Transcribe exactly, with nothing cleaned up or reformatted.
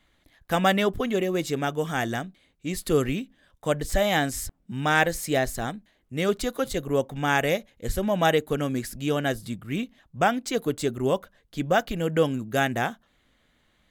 kama ne opuonjore weche mag ohala, histori kod sayans mar siasa. Ne otieko tiegruok mare e somo mar economics gi honours degree. Bang' tieko tiegruok, Kibaki nodong' Uganda